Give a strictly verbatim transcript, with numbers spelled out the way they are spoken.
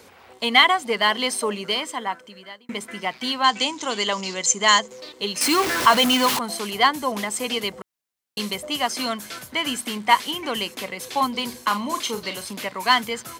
En aras de darle solidez a la actividad investigativa dentro de la universidad, el C I U ha venido consolidando una serie de proyectos de investigación de distinta índole que responden a muchos de los interrogantes